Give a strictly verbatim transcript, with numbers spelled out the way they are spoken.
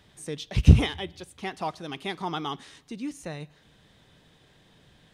message. I can't, I just can't talk to them. I can't call my mom. Did you say